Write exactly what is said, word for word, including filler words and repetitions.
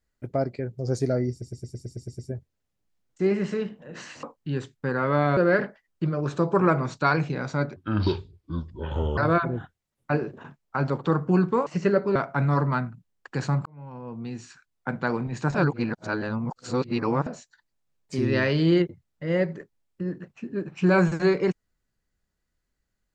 Parker, no sé si la viste. Sí, sí, sí, sí, sí, sí, sí. Sí, sí, sí. es- Y esperaba ver, y me gustó por la nostalgia, o sea, te- Sí, esperaba al, al Doctor Pulpo, sí se le pudo a Norman, que son como mis antagonistas, a lo que le salen un y drogas, y de sí, ahí eh, las de